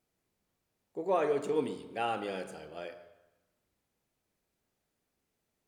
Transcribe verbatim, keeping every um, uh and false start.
ここはよ町民、ラーメン屋在外。